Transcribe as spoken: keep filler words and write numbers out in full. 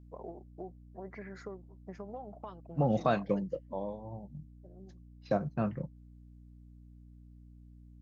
我我我我只是说你说梦幻工具，梦幻中的哦，想象中。